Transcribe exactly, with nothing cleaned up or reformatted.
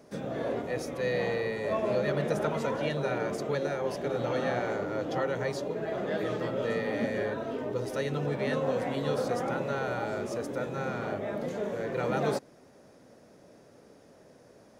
Este, y obviamente estamos aquí en la escuela Oscar de la Hoya Charter High School, en donde pues, está yendo muy bien, los niños se están, a, se están a, a, graduando.